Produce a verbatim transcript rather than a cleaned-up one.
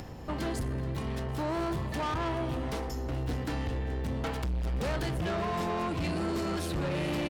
Well, it's no use waiting.